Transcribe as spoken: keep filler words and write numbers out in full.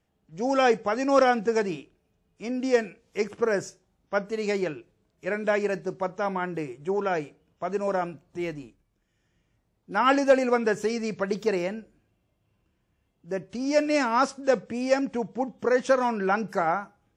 ஜூலை பதினோராம் தேதி Indian express பத்திரிகையில் இரண்டாயிரத்து பத்தாம் ஆண்டு ஜூலை பதினோராம் தேதி நாளிதழில் வந்த செய்தி படிக்கிறேன். The T N A asked the P M to put pressure on Lanka